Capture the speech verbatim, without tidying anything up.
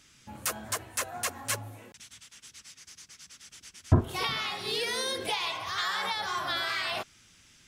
Can you get out of my